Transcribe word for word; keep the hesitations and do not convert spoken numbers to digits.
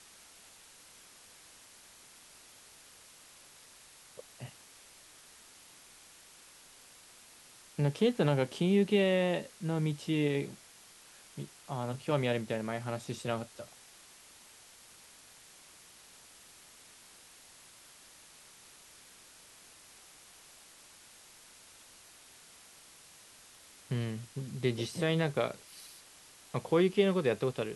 なケイトなんか金融系の道、みあの、興味あるみたいな前話してなかった。うん。で、実際なんか、まあ、こういう系のことやったことある。